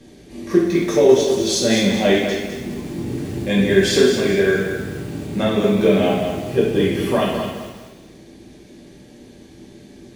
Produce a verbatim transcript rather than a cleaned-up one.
pretty close to the same height. And here, certainly they're, none of them gonna hit the front